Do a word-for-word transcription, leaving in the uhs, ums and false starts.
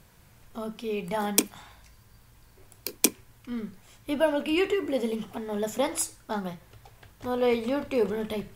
Okay done. ம் இப்போ நம்மளுக்கு யூடியூப்பில் இது லிங்க் பண்ணோம்ல ஃப்ரெண்ட்ஸ், வாங்க முதல்ல யூடியூப்னு டைப்